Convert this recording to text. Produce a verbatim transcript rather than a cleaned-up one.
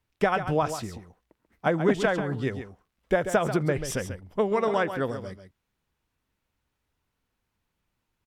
God, God bless, bless you. you. I, I wish, wish I were, I were you. you. That, that sounds, sounds amazing. amazing. What, what a life, life you're living. living.